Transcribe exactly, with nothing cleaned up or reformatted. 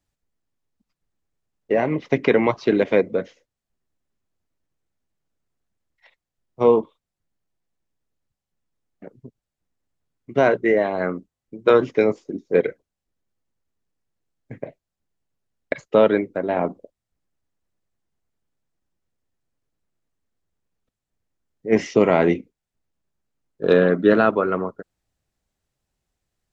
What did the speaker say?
يا عم افتكر الماتش اللي فات بس. هو بعد يا عم، انت قلت نص الفرق. اختار انت لاعب. ايه السرعة دي؟ آه بيلعب ولا معتزل؟